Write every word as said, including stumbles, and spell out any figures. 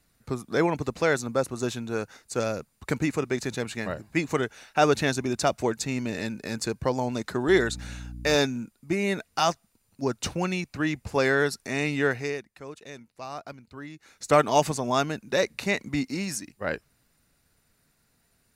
they want to put the players in the best position to to compete for the Big Ten championship game, right. compete for the have a chance to be the top four team and, and, and to prolong their careers. And being out with twenty-three players and your head coach and five, I mean three starting offensive linemen, that can't be easy. Right.